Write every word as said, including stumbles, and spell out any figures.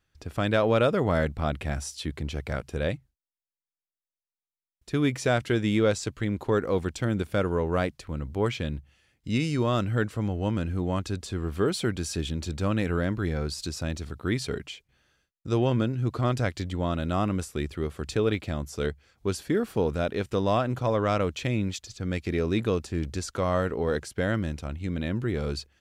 To find out what other Wired podcasts you can check out today. Two weeks after the U S Supreme Court overturned the federal right to an abortion, Yi Yuan heard from a woman who wanted to reverse her decision to donate her embryos to scientific research. The woman, who contacted Yuan anonymously through a fertility counselor, was fearful that if the law in Colorado changed to make it illegal to discard or experiment on human embryos,